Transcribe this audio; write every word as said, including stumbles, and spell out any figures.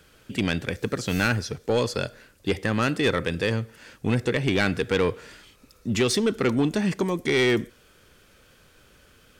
íntima entre este personaje, su esposa y este amante, y de repente es una historia gigante. Pero yo, si me preguntas, es como que